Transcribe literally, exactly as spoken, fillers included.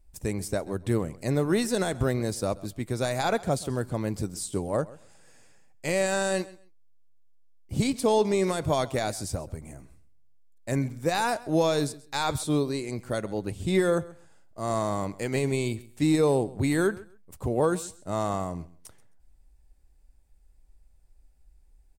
things that we're doing. And the reason I bring this up is because I had a customer come into the store, and he told me my podcast is helping him. And that was absolutely incredible to hear. Um, it made me feel weird, of course. Um,